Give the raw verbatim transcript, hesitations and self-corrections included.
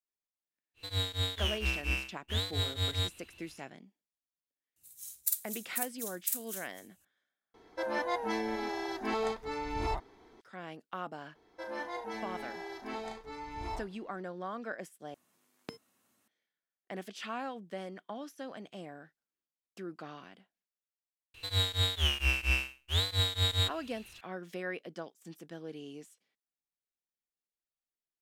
Galatians chapter four, verses six through seven. And because you are children, crying, Abba, Father, so you are no longer a slave. And if a child, then also an heir through God. How against our very adult sensibilities